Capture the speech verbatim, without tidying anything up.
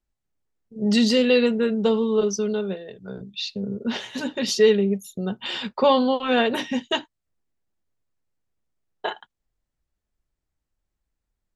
Cücelere de davulla zurna verelim böyle bir şey. Bir şeyle gitsinler. Konvoy yani.